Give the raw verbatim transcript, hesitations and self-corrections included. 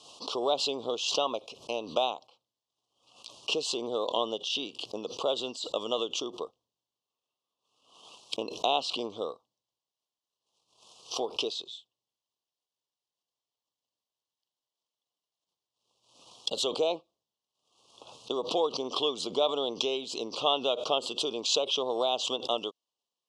caressing her stomach and back, kissing her on the cheek in the presence of another trooper, and asking her for kisses. That's okay? The report concludes the governor engaged in conduct constituting sexual harassment under